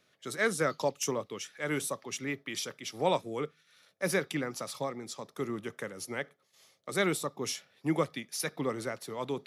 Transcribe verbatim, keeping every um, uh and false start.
és az ezzel kapcsolatos erőszakos lépések is valahol ezerkilencszázharminchat körül gyökereznek. Az erőszakos nyugati szekularizáció adott